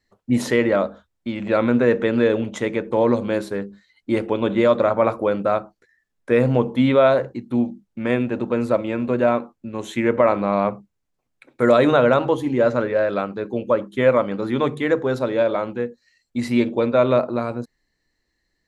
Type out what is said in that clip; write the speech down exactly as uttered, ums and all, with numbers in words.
miseria y literalmente depende de un cheque todos los meses y después no llega otra vez para las cuentas, te desmotiva y tu mente, tu pensamiento ya no sirve para nada. Pero hay una gran posibilidad de salir adelante con cualquier herramienta. Si uno quiere, puede salir adelante y si encuentra la- las